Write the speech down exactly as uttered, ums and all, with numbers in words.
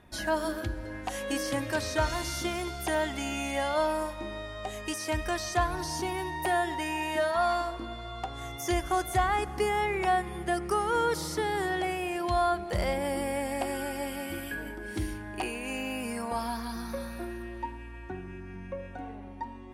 一千个伤心的理由，一千个伤心的理由，最后在别人的故事里我被遗忘。